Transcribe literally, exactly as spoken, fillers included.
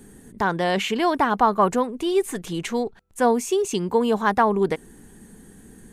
党的十六大报告中第一次提出走新型工业化道路的